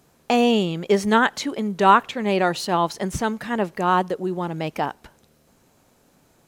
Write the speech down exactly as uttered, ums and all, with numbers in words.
aim is not to indoctrinate ourselves in some kind of God that we want to make up.